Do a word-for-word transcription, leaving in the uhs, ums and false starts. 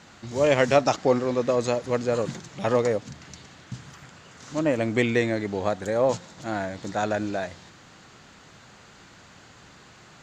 Wala hard hat takpon ron tao sa Guardia Road. Laro kayo. Mo na ilang building nga gibuhat dire oh. Ah, puntalan nila eh.